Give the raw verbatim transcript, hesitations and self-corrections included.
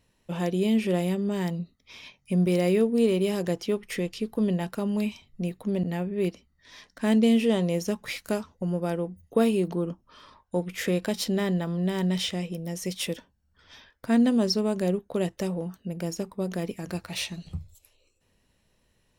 Hariyo enjura y'amaani embeera y'obwire eri ahagati y'obucweka ikumi na kamwe n'ikumi na bubiri kandi enjura neeza kuhika omubaro gw'ahaiguru obucweka kinaana na munaana shaaha ina z'ekiro kandi amazooba agarikukurataho nigaza kuba gari ag'akashana.